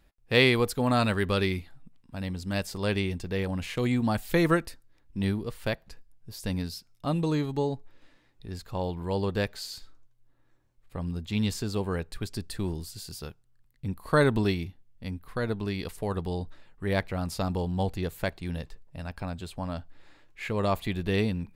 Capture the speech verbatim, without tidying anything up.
Hey, what's going on, everybody? My name is Matt Saletti, and today I want to show you my favorite new effect. This thing is unbelievable. It is called Rolodex from the geniuses over at Twisted Tools. This is an incredibly, incredibly affordable Reactor Ensemble multi-effect unit, and I kind of just want to show it off to you today and